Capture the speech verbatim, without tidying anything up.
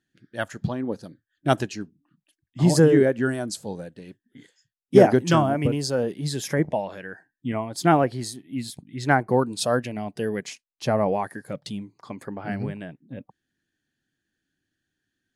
after playing with him. Not that you're he's oh, a, you had your hands full that day. You yeah, good no, turn, I mean but, he's a he's a straight ball hitter. You know, it's not like he's he's he's not Gordon Sargent out there, which shout out Walker Cup team come from behind mm-hmm. win at, at